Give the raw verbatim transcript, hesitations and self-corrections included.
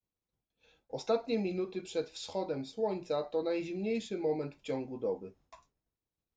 Ostatnie minuty przed wschodem słońca to najzimniejszy moment w ciągu doby.